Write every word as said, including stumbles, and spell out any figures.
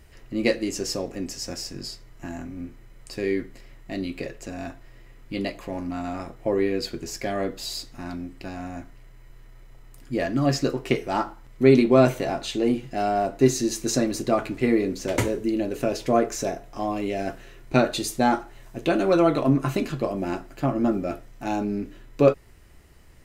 And you get these assault intercessors um, too, and you get uh, your Necron uh, warriors with the scarabs, and uh, yeah, nice little kit that. Really worth it actually. Uh, this is the same as the Dark Imperium set, the, the, you know, the First Strike set. I uh, purchased that. I don't know whether I got a, I think I got a mat, I can't remember. Um, but